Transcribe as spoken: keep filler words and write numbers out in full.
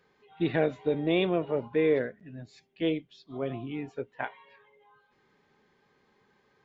He has the name of a bear and escapes when he is attacked.